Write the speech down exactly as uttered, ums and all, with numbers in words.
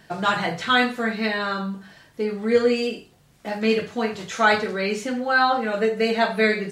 I've not had time for him. They really have made a point to try to raise him well. You know, they, they have very good